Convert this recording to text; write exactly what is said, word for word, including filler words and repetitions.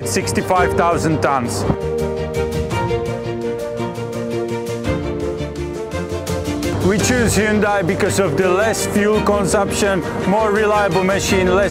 sixty-five thousand tons. We choose Hyundai because of the less fuel consumption, more reliable machine, less